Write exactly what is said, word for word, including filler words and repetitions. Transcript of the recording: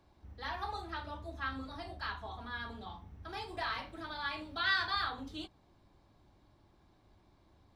แล้วถ้ามึงทำรถกูพังมึงต้องให้กูกราบขอขมามึงเหรอทำไมให้กูด่ากูทำอะไรมึงบ้าเปล่ามึงคิด